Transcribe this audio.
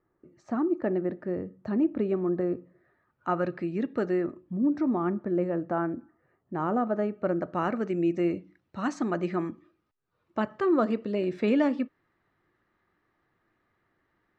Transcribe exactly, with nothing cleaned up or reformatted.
சாமி கண்ணுவிற்கு தனி பிரியம் உண்டு. அவருக்கு இருப்பது மூன்று ஆண் பிள்ளைகள்தான். நாலாவதாய் பிறந்த பார்வதி மீது பாசம் அதிகம். பத்தாம் வகுப்பிலே ஃபெயிலாகி